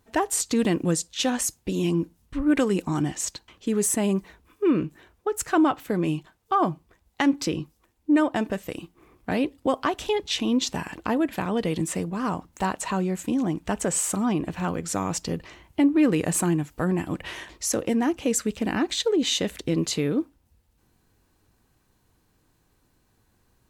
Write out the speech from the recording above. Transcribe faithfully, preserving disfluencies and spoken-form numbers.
That student was just being brutally honest. He was saying, hmm, what's come up for me? Oh, empty, no empathy, right? Well, I can't change that. I would validate and say, wow, that's how you're feeling. That's a sign of how exhausted and really a sign of burnout. So in that case, we can actually shift into